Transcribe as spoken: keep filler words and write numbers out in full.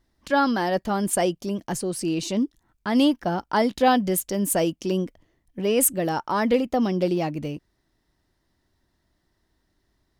Ultra marathon cycling association ಅನೇಕ ultra-distance cycling ರೇಸ್‌ಗಳ ಆಡಳಿತ ಮಂಡಳಿಯಾಗಿದೆ.